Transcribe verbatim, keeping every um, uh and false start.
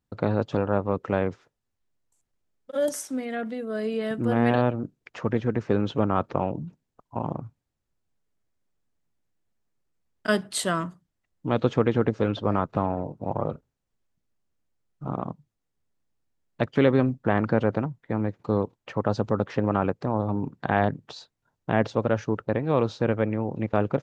कैसा चल रहा है वर्क लाइफ? बस मेरा भी वही है, पर मैं मेरा। यार छोटी छोटी फिल्म्स बनाता हूँ। और अच्छा। मैं तो छोटी छोटी फिल्म्स बनाता हूँ और एक्चुअली अभी हम प्लान कर रहे थे ना कि हम एक छोटा सा प्रोडक्शन बना लेते हैं और हम एड्स एड्स वगैरह शूट करेंगे और उससे रेवेन्यू निकाल कर